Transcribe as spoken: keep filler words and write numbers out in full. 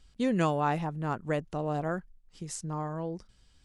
"You know I have not read the letter," he snarled.